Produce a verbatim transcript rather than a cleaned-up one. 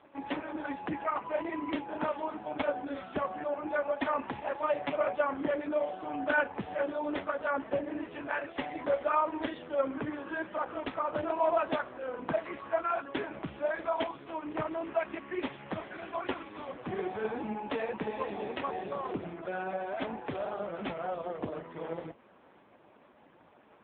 İstikrar senin yüzüne vurdum özlük. Yapıyorum yapacağım, hep aykıracağım. Yemin olsun ben seni unutacağım. Senin için her şeyi göze almıştım. Yüzük takıp kadınım olacaktım. Ben istemezdim, söyle olsun yanındaki piç kızını doyursun. Yüzünde değilim ben sana.